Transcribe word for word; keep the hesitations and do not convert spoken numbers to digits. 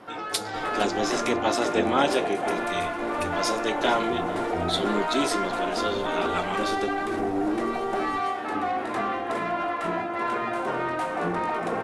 Las veces que pasas de marcha, que, que, que, que pasas de cambio, son muchísimas, por eso la, la mano se te...